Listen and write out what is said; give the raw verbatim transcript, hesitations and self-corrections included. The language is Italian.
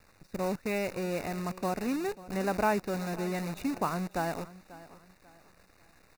Stroke e Emma Corrin, nella Brighton degli anni cinquanta